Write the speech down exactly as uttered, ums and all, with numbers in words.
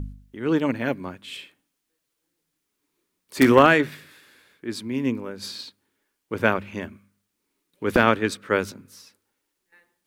you really don't have much. See, life is meaningless without Him, without His presence.